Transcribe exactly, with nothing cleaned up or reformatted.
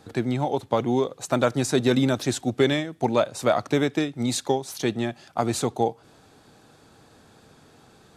aktivního odpadu standardně se dělí na tři skupiny podle své aktivity: nízko, středně a vysoko.